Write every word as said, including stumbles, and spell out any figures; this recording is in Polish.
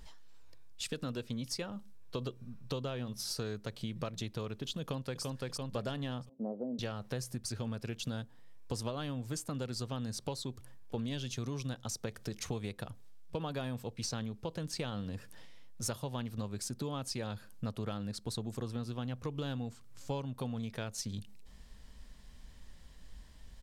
Świetna definicja. To do, dodając taki bardziej teoretyczny kontekst, kontekst badania, narzędzia, testy psychometryczne pozwalają w wystandaryzowany sposób pomierzyć różne aspekty człowieka. Pomagają w opisaniu potencjalnych zachowań w nowych sytuacjach, naturalnych sposobów rozwiązywania problemów, form komunikacji.